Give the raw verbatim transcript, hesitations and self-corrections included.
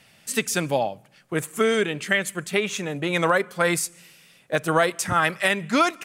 logistics involved with food and transportation and being in the right place at the right time. And good